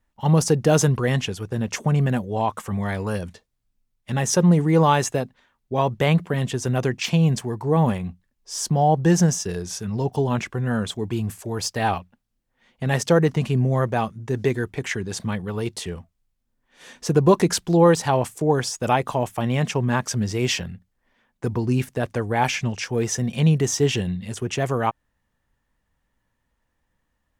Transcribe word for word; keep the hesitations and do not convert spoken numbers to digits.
almost a dozen branches within a twenty-minute walk from where I lived, and I suddenly realized that while bank branches and other chains were growing, small businesses and local entrepreneurs were being forced out, and I started thinking more about the bigger picture this might relate to. So the book explores how a force that I call financial maximization, the belief that the rational choice in any decision is whichever